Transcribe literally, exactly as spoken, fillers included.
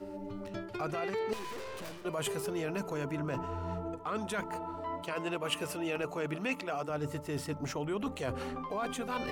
Adalet neydi? Kendini başkasının yerine koyabilme. Ancak kendini başkasının yerine koyabilmekle adaleti tesis etmiş oluyorduk ya. O açıdan